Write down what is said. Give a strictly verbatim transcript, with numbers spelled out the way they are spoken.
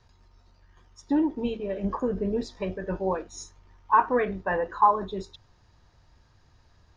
Student media include the newspaper "The Voice", operated by the college's